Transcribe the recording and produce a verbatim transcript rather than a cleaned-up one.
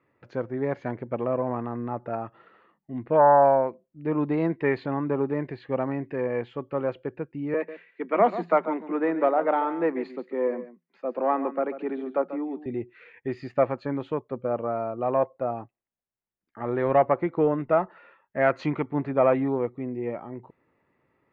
Per certi versi anche per la Roma è un'annata un po' deludente, se non deludente sicuramente sotto le aspettative, che però si sta concludendo alla grande, visto che sta trovando parecchi risultati utili e si sta facendo sotto per la lotta all'Europa che conta. È a cinque punti dalla Juve, quindi ancora